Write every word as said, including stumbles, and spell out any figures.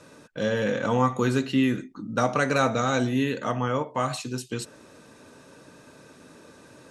É, é uma coisa que dá para agradar ali a maior parte das pessoas.